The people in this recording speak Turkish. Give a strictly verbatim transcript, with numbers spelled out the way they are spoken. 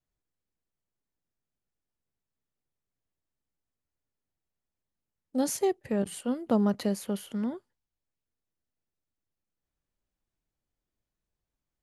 Nasıl yapıyorsun domates sosunu?